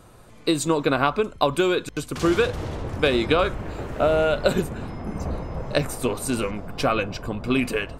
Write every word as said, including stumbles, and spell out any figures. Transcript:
It's not going to happen. I'll do it just to prove it. There you go. Uh, exorcism challenge completed.